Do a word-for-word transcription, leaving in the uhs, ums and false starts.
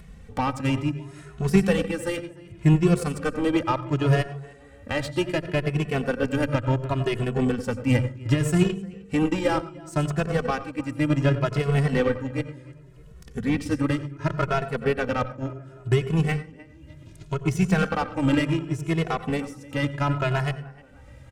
पांच गई थी। उसी तरीके से हिंदी और संस्कृत में भी आपको जो है एसटी कैटेगरी के अंतर्गत जो है कट ऑफ कम देखने को मिल सकती है। जैसे ही हिंदी या संस्कृत या बाकी के जितने भी रिजल्ट बचे हुए हैं लेवल टू के, रीट से जुड़े हर प्रकार की अपडेट अगर आपको देखनी है और इसी चैनल पर आपको मिलेगी, इसके लिए आपने क्या एक काम करना है,